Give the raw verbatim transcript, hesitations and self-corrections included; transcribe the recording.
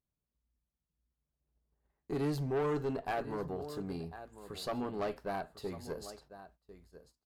It is more than admirable to me for someone like that to exist.